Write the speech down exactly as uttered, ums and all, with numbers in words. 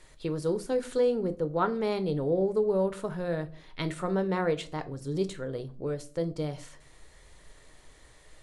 He was also fleeing with the one man in all the world for her, and from a marriage that was literally worse than death.